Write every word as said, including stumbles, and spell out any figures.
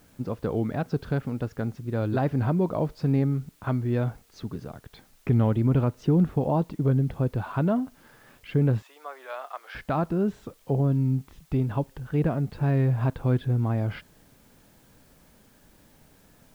uns auf der O M R zu treffen und das Ganze wieder live in Hamburg aufzunehmen, haben wir zugesagt. Genau, die Moderation vor Ort übernimmt heute Hanna. Schön, dass sie mal wieder am Start ist, und den Hauptredeanteil hat heute Maja.